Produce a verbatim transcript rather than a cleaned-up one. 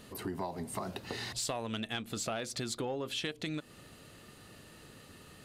revolving fund. Solomon emphasized his goal of shifting the